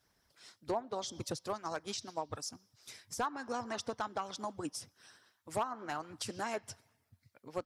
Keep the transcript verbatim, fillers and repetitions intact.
Дом должен быть устроен аналогичным образом. Самое главное, что там должно быть. Ванная, он начинает вот